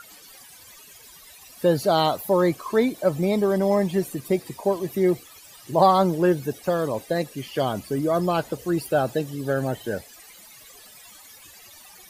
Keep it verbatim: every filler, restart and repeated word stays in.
It says, uh, for a crate of mandarin oranges to take to court with you, long live the turtle. Thank you, Sean. So you unlocked the freestyle. Thank you very much there.